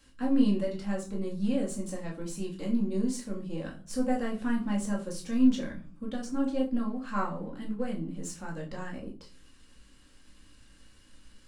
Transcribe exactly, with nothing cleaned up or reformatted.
I mean that it has been a year since I have received any news from here, so that I find myself a stranger, who does not yet know how and when his father died.